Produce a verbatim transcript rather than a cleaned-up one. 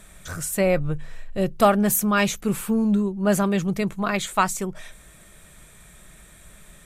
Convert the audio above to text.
recebe, uh, torna-se mais profundo, mas ao mesmo tempo mais fácil?